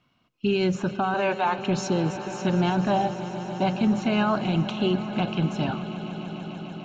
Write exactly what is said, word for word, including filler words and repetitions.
He is the father of actresses Samantha Beckinsale and Kate Beckinsale.